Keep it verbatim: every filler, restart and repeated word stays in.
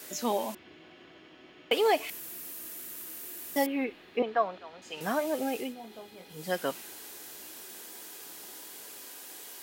没错，因为再去运动中心，然后因为因为运动中心的停车格